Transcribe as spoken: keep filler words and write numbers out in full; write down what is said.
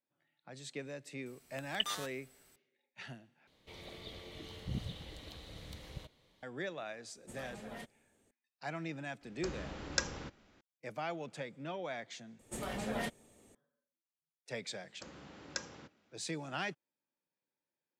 I just give that to you. And actually, I realize that I don't even have to do that. If I will take no action, takes action. But see, when I